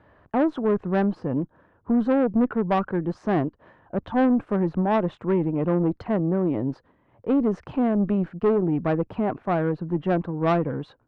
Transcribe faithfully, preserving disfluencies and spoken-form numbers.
Ellsworth Remsen, whose old Knickerbocker descent atoned for his modest rating at only ten millions, ate his canned beef gaily by the campfires of the Gentle Riders.